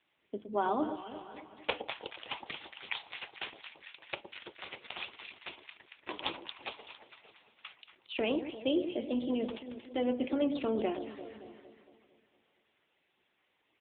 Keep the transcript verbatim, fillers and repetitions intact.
as well. Strength, see? They're thinking of, they're becoming stronger.